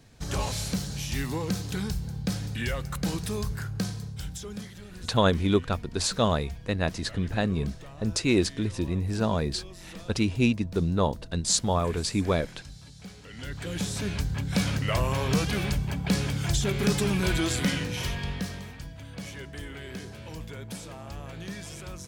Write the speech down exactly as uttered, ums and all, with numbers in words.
Time he looked up at the sky, then at his companion, and tears glittered in his eyes, but he heeded them not and smiled as he wept.